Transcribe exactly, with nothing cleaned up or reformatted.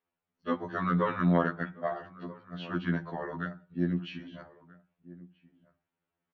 Dopo che una donna muore per parto, la sua ginecologa viene uccisa.